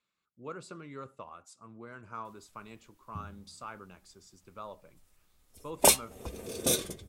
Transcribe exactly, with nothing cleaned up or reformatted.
What are some of your thoughts on where and how this financial crime cyber nexus is developing, both from a